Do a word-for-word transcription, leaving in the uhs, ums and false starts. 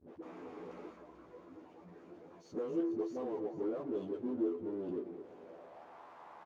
Скажи, кто самый популярный ютубер в мире?